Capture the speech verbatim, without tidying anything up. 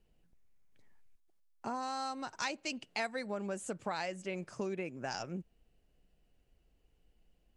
Um, I think everyone was surprised, including them.